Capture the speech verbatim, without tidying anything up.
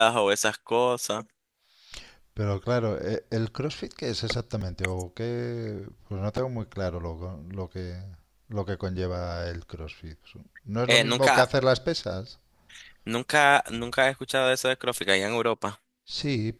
o esas cosas. Pero claro, eh, ¿el CrossFit qué es exactamente? ¿O qué? Pues no tengo muy claro lo, co- lo que, lo que conlleva el CrossFit. ¿No es lo Eh, mismo que nunca, hacer las pesas? nunca, nunca he escuchado de eso de CrossFit allá en Europa. Sí,